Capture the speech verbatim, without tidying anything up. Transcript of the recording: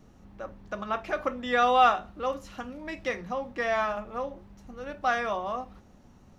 แต่แต่มันรับแค่คนเดียวอะแล้วฉันไม่เก่งเท่าแกแล้วฉันจะได้ไปหรอ